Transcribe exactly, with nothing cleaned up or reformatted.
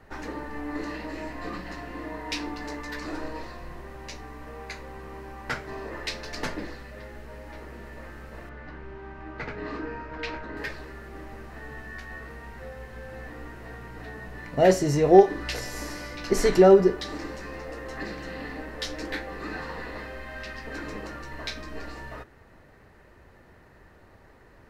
Ouais, c'est zéro. Et c'est Cloud.